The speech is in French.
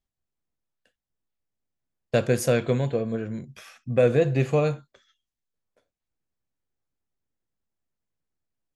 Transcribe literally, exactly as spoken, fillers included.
T'appelles ça comment, toi? Moi, je... pff, bavette, des fois.